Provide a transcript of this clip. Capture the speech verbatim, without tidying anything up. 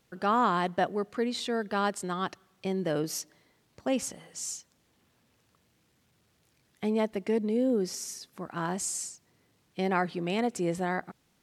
God, but we're pretty sure God's not in those places. And yet the good news for us in our humanity is that our,